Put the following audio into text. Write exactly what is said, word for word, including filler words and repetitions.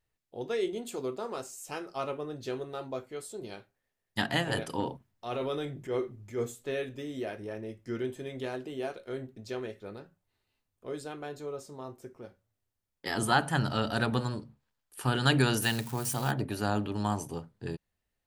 O da ilginç olurdu ama sen arabanın camından bakıyorsun ya. Ya Yani evet o arabanın gö- gösterdiği yer, yani görüntünün geldiği yer ön cam ekranı. O yüzden bence orası mantıklı. ya zaten e, arabanın farına gözlerini koysalar da güzel durmazdı.